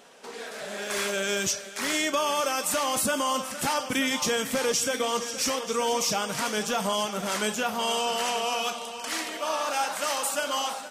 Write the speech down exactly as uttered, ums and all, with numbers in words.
میبارد ز آسمان تبریک فرشتگان، شد روشن همه جهان همه جهان. میبارد ز آسمان